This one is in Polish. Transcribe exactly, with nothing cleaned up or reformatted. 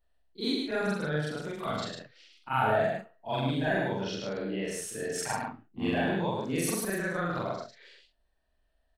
I pieniądze pojawiają się na twoim koncie. Ale oni nie dają głowy, że to nie jest scam. Nie dają głowy, nie są w stanie zagwarantować.